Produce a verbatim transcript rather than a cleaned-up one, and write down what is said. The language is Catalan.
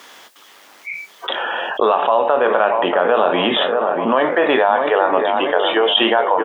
La falta de pràctica de l'avís no impedirà que la notificació siga